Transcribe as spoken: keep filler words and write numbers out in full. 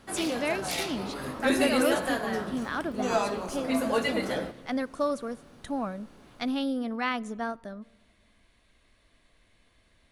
It seemed very strange. From the most people who came out of the house were pale and skinny, and their clothes were torn and hanging in rags about them.